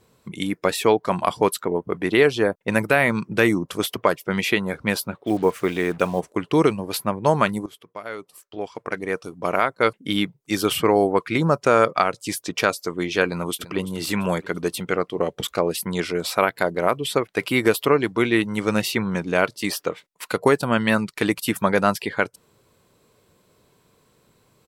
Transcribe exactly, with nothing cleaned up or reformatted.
и поселкам Охотского побережья. Иногда им дают выступать в помещениях местных клубов или домов культуры, но в основном они выступают в плохо прогретых бараках. И из-за сурового климата артисты часто выезжали на выступления зимой, когда температура опускалась ниже сорока градусов. Такие гастроли были невыносимыми для артистов. В какой-то момент коллектив магаданских артистов